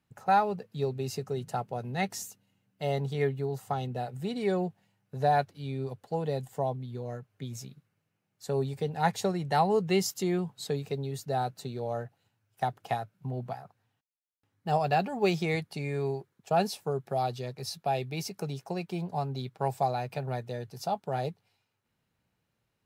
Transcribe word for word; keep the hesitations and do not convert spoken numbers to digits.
cloud, you'll basically tap on next, and here you'll find that video that you uploaded from your P C. So you can actually download this too, so you can use that to your CapCut mobile. Now another way here to transfer project is by basically clicking on the profile icon right there at the top right.